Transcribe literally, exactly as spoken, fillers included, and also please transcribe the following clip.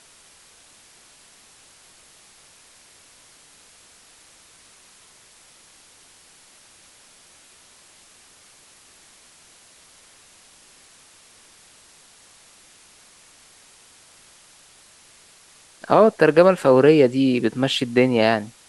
اه الترجمة الفورية دي بتمشي الدنيا يعني.